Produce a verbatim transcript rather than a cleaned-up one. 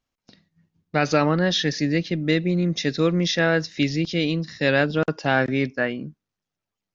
و زمانش رسیده که ببینیم چطور میشود فیزیک این خرد را تغییر دهیم.